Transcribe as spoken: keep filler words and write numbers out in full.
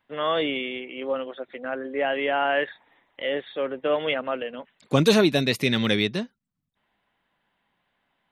¿no? Y, y bueno, pues al final el día a día es, es sobre todo muy amable, ¿no? ¿Cuántos habitantes tiene Amorebieta?